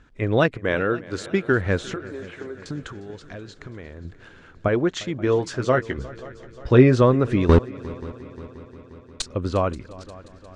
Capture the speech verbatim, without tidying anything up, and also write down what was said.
In like manner, the speaker has certain instruments and tools at his command by which he builds his argument, plays on the feelings of his audience,